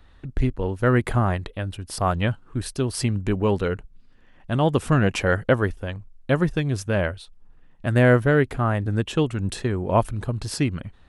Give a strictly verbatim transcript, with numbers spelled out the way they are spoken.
"Good people, very kind," answered Sonia, who still seemed bewildered. "And all the furniture, everything, everything is theirs. And they are very kind, and the children, too, often come to see me."